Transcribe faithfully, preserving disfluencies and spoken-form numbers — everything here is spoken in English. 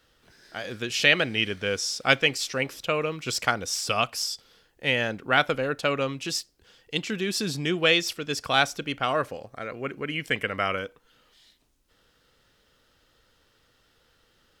I, the Shaman needed this. I think Strength Totem just kind of sucks, and Wrath of Air Totem just introduces new ways for this class to be powerful. I don't, what What are you thinking about it?